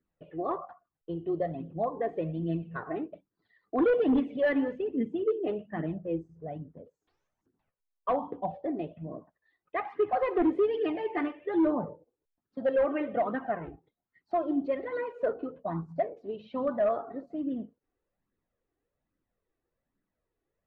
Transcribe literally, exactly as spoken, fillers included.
network into the network, the sending end current. Only thing is here you see receiving end current is like this, out of the network. That's because at the receiving end I connect the load. So the load will draw the current. So in generalized circuit constants, we show the receiving